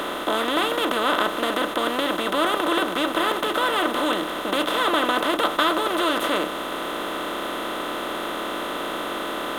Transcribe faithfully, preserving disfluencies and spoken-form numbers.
অনলাইনে দেওয়া আপনাদের পণ্যের বিবরণগুলো বিভ্রান্তিকর আর ভুল দেখে আমার মাথায় তো আগুন জ্বলছে।